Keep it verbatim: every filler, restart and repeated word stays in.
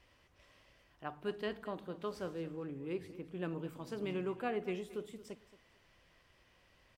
Alors peut-être qu'entre-temps ça avait évolué, que c'était plus la Maury française, mais le local était juste au-dessus de ça.